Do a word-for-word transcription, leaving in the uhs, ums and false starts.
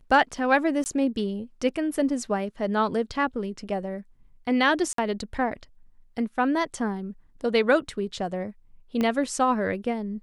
But, however this may be, Dickens and his wife had not lived happily together, and now decided to part, and from that time, though they wrote to each other, he never saw her again.